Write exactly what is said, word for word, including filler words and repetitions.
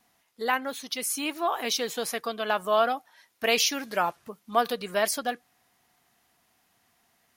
L'anno successivo esce il suo secondo lavoro, "Pressure Drop", molto diverso dal